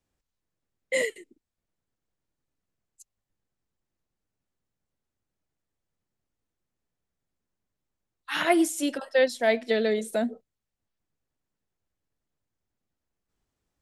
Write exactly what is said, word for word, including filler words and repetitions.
Ay, sí, Counter-Strike, yo lo he visto.